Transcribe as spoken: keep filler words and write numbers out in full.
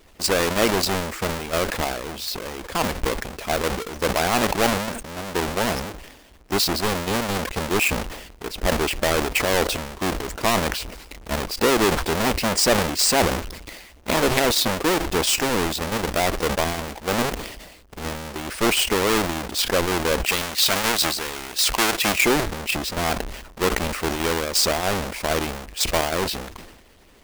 It's a magazine from the archives, a comic book entitled The Bionic Woman, Number One. This is in near-mint condition. It's published by the Charlton Group of Comics, and it's dated to nineteen seventy-seven. And it has some great uh, stories in it about the Bionic Woman. In the first story, we discover that Janie Summers is a school teacher, and she's not working for the O S I and fighting spies and